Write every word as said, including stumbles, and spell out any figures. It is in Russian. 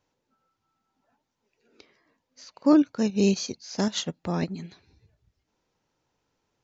сколько весит саша панин